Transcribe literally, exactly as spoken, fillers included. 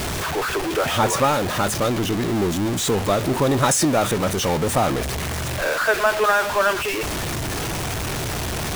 گفتگو داشته حتما حتما راجع به این موضوع صحبت میکنیم. هستیم در خدمت شما، بفرمایید. خدمتتون عرض کنم که